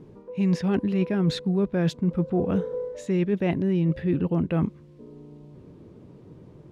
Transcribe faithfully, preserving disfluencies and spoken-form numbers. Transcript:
Hendes hånd ligger om skurebørsten på bordet, sæbevandet i en pøl rundt om.